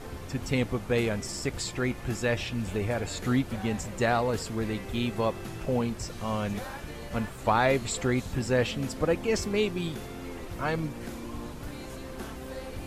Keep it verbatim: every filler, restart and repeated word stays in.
to Tampa Bay on six straight possessions. They had a streak against Dallas where they gave up points on on five straight possessions. But I guess maybe I'm